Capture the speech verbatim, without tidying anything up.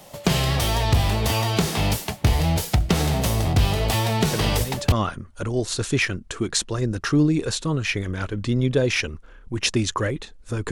Having gained time at all sufficient to explain the truly astonishing amount of denudation which these great, though